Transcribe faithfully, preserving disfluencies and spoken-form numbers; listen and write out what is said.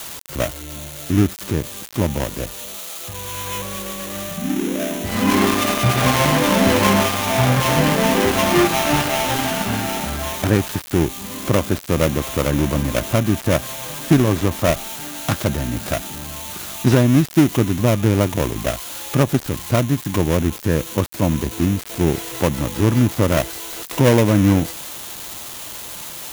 Людське свободи. Reči su profesora doktora Ljubomira Tadića, filozofa, akademika. Za emisiju Kod dva bela goluba profesor Tadić govorit će o svom detinjstvu podno Đurnitora, školovanju